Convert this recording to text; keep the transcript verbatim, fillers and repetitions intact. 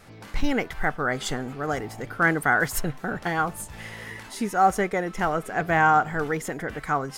panicked preparation related to the coronavirus in her house. She's also going to tell us about her recent trip to College